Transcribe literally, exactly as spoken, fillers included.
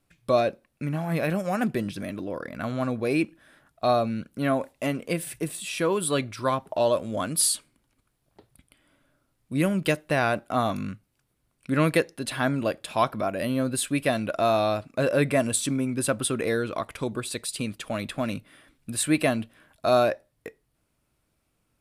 But, you know, I, I don't want to binge The Mandalorian. I want to wait, um, you know, and if, if shows, like, drop all at once, we don't get that, um, we don't get the time to, like, talk about it. And, you know, this weekend, uh, again, assuming this episode airs October sixteenth, twenty twenty, this weekend, uh,